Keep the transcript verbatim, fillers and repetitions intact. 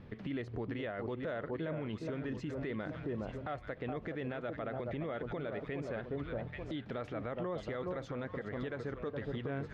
proyectiles podría agotar la munición del sistema, hasta que no quede nada para continuar con la defensa y trasladarlo hacia otra zona que requiera ser protegida